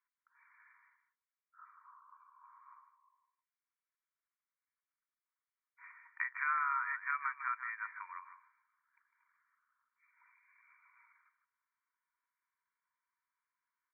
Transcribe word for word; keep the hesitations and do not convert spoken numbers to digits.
È già, è già mangiati da solo.